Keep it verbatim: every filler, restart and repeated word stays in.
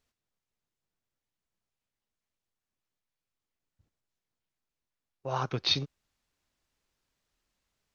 와, 너 진,